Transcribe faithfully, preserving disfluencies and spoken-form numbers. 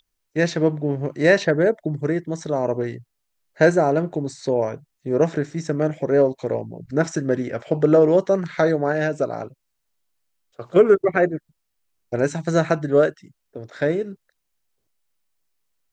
يا شباب جمهور... يا شباب جمهورية مصر العربية، هذا علمكم الصاعد يرفرف فيه سماع الحرية والكرامة بنفس المليئة بحب الله والوطن، حيوا معايا هذا العلم. فكل الواحد، أنا لسه حافظها لحد دلوقتي، أنت متخيل؟